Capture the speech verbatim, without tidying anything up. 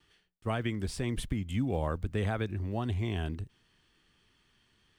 driving the same speed you are, but they have it in one hand.